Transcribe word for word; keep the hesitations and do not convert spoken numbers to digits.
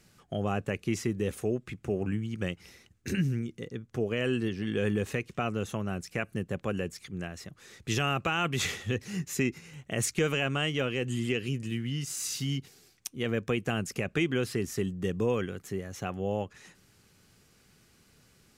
on va attaquer ses défauts. Puis pour lui, ben pour elle, le, le fait qu'il parle de son handicap n'était pas de la discrimination. Puis j'en parle, puis je, c'est est-ce que vraiment il y aurait de l'illerie de lui si il n'avait pas été handicapé? Puis là, c'est, c'est le débat, là, à savoir...